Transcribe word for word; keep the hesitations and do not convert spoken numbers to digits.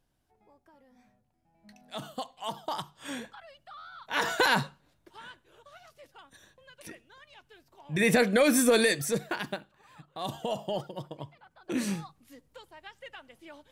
Did they touch noses or lips? Oh.